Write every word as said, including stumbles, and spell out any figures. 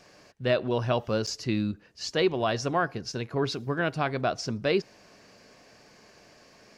that will help us to stabilize the markets. And of course, we're going to talk about some basic